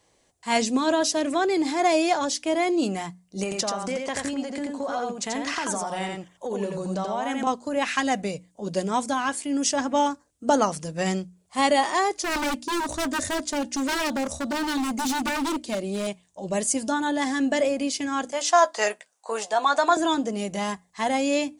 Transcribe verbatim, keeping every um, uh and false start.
Hejmara şervanên hereyê aşkere nîne, lê çavdê texmîn dikin ku ew çend hezarin û li gundawarên Bakurê Helebê û di nav da Efrîn û Şehba belav dibin. Here e çalakî û xwe dixe çarçûveya berxwedana li dijî dagîr keriyê û bersîvdana li hember êrişên artêşa Tirk ku ji dema damezrandinê de hereyê